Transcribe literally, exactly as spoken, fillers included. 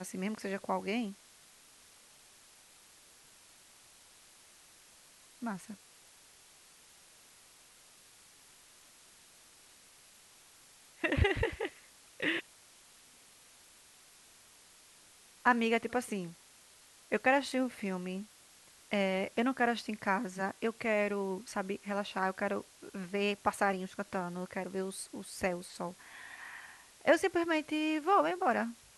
assim, mesmo que seja com alguém. Massa. Amiga, tipo assim, eu quero assistir um filme, é, eu não quero assistir em casa, eu quero, sabe, relaxar, eu quero ver passarinhos cantando, eu quero ver os- o céu, o sol. Eu simplesmente vou embora.